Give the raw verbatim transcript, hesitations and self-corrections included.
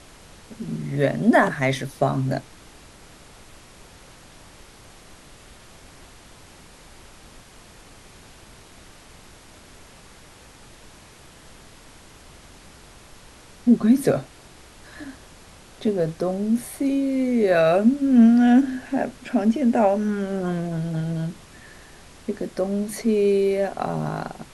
圆的还是方的？不规则。这个东西呀，嗯，还不常见到，嗯，这个东西啊。